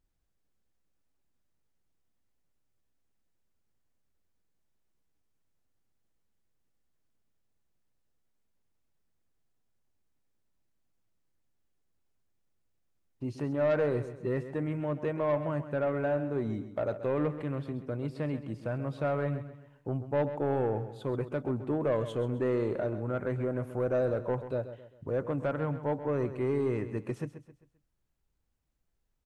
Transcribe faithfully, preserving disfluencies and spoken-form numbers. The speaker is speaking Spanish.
Sí, señores, de este mismo tema vamos a estar hablando y para todos los que nos sintonizan y quizás no saben un poco sobre esta cultura o son de algunas regiones fuera de la costa, voy a contarles un poco de qué, de qué se